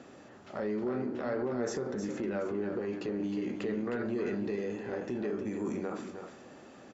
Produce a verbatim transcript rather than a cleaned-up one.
I want I want myself to be fit lah, whereby it can be can run here and there. I think that will be good enough.